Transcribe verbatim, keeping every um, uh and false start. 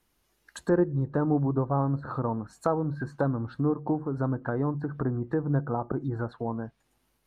Cztery dni temu budowałem schron z całym systemem sznurków zamykających prymitywne klapy i zasłony.